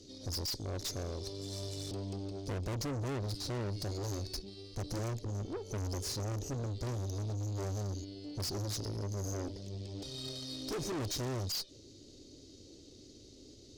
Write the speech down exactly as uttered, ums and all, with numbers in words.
as a small child. Their bedroom door was closed and locked, but the outlet where the flawed human being living in their room was easily overheard. Give them a chance.